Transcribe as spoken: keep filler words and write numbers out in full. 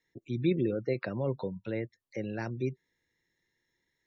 i biblioteca molt complet en l'àmbit